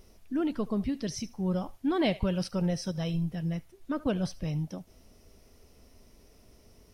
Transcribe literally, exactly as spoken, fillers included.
L'unico computer sicuro non è quello sconnesso da Internet, ma quello spento.